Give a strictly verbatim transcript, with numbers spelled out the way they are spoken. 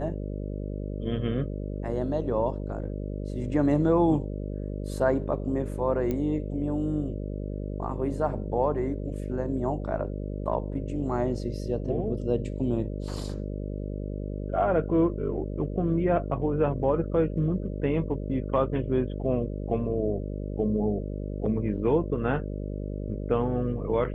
né? Uhum. Aí é melhor, cara. Esses dias mesmo eu saí pra comer fora aí, comi um, um arroz arbóreo aí com filé mignon, cara. Top demais. Não sei se você já teve oportunidade de comer. Cara, eu, eu, eu comia arroz arbóreo faz muito tempo, que fazem às vezes com, como, como, como risoto, né? Então eu acho